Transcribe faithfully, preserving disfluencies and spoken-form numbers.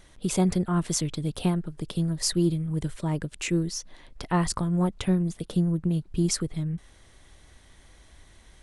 He sent an officer to the camp of the King of Sweden with a flag of truce to ask on what terms the king would make peace with him.